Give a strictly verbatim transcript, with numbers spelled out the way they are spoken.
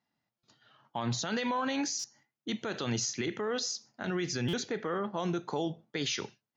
On Sunday mornings, he put on his slippers and reads the newspaper on the cold patio.